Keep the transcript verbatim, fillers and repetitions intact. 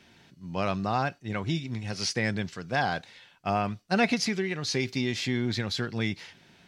but I'm not. You know, he even has a stand-in for that. Um, and I could see there, you know, safety issues, you know, certainly